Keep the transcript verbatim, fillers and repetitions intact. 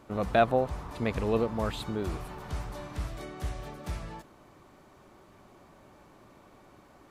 of a bevel to make it a little bit more smooth.